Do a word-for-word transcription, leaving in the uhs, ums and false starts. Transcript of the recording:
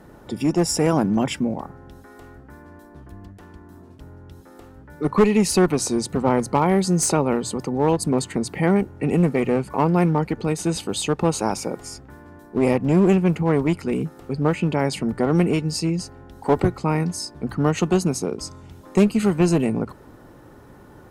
To view this sale and much more. Liquidity Services provides buyers and sellers with the world's most transparent and innovative online marketplaces for surplus assets. We add new inventory weekly with merchandise from government agencies, corporate clients, and commercial businesses. Thank you for visiting Liquidity.